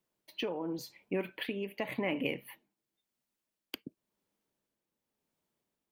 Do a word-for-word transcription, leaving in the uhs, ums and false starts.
Jones yw'r prif dechnegydd.